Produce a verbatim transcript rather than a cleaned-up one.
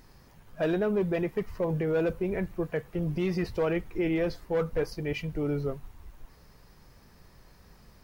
Helena may benefit from developing and protecting these historic areas for destination tourism.